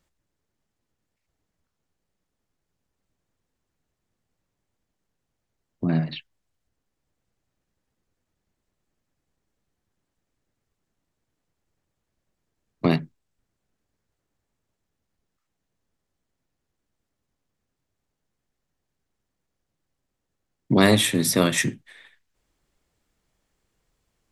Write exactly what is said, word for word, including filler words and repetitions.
Ouais, ouais, je- ouais, ouais, je- c'est vrai, je suis,